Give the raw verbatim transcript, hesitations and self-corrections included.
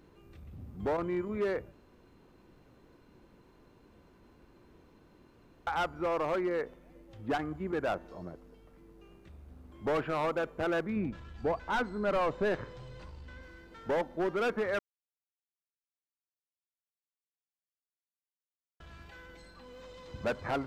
با نیروی ابزارهای جنگی به دست آمد، با شهادت طلبی، با عزم راسخ، با قدرت و تل